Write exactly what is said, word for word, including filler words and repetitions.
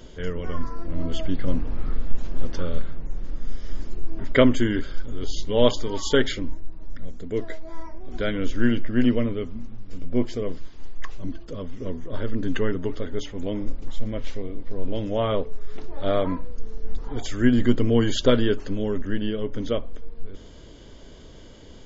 Here, what I'm, I'm going to speak on. But, uh, we've come to this last little section of the book of Daniel. It's really, really one of the, the books that I've, I'm, I've, I've I haven't enjoyed a book like this for long, so much for for a long while. Um, it's really good. The more you study it, the more it really opens up.